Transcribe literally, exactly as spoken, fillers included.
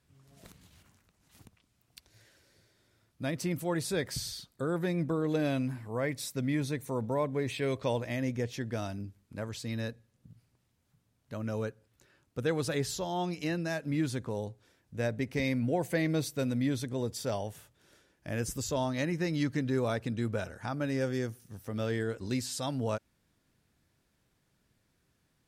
nineteen forty-six, Irving Berlin writes the music for a Broadway show called Annie Get Your Gun. Never seen it. Don't know it. But there was a song in that musical that became more famous than the musical itself. And it's the song, Anything You Can Do, I Can Do Better. How many of you are familiar, at least somewhat?